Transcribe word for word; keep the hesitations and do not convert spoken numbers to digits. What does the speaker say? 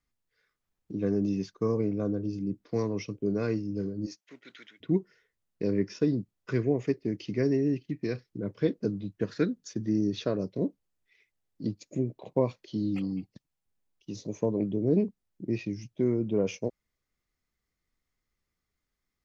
Il analyse les scores, il analyse les points dans le championnat, il analyse tout, tout, tout, tout, tout. Et avec ça, il prévoit en fait euh, qui gagne et qui perd. Mais après, t'as d'autres personnes, c'est des charlatans. Ils te font croire qu'ils qu'ils sont forts dans le domaine, mais c'est juste euh, de la chance.